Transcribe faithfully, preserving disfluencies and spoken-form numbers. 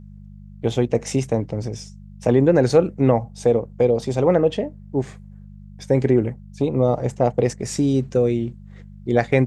Yo soy taxista, entonces, saliendo en el sol, no, cero. Pero si salgo en la noche, uff, está increíble, ¿sí? No, está fresquecito y, y la gente